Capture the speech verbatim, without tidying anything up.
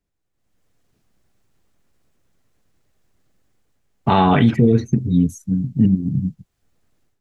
啊，一个是医师，嗯